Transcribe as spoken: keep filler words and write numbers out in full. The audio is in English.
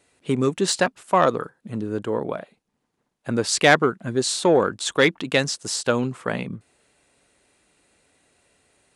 He moved a step farther into the doorway, and the scabbard of his sword scraped against the stone frame.